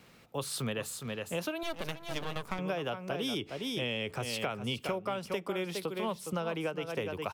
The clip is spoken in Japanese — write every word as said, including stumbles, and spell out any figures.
おすすめです。えー、それによってね自分の考えだったり、えー、価値観に共感してくれる人とのつながりができたりとか、